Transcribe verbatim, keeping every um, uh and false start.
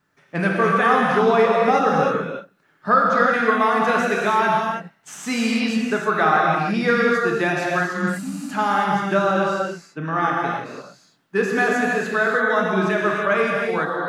and the profound joy of motherhood. Her journey reminds us that God sees the forgotten, hears the desperate, and sometimes does the miraculous. This message is for everyone who has ever prayed for a